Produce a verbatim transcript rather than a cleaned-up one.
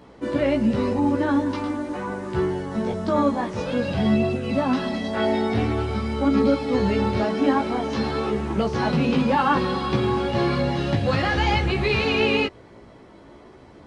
De ninguna de todas tus mentiras, cuando tú me engañabas, lo sabía. Fuera de mi vida.